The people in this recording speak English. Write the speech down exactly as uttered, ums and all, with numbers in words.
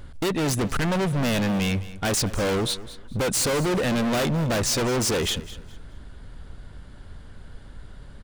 It is the primitive man in me, I suppose, but sobered and enlightened by civilization.